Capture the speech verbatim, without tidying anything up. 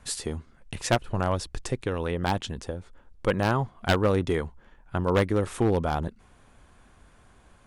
to, except when I was particularly imaginative, but now I really do. I'm a regular fool about it.